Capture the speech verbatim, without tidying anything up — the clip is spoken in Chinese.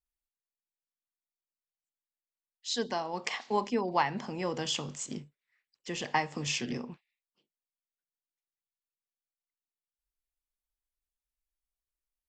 是的，我看我有玩朋友的手机，就是 iPhone 十六。